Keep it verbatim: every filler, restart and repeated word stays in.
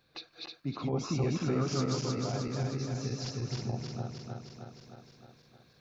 because he is